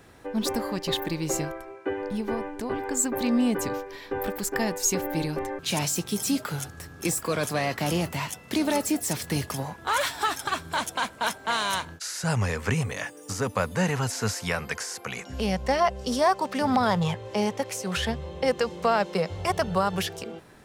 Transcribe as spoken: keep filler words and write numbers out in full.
Он что хочешь привезет. Его, только заприметив, пропускают все вперед. Часики тикают, и скоро твоя карета превратится в тыкву. Самое время заподариваться с Яндекс.Сплит. Это я куплю маме, это Ксюше, это папе, это бабушке.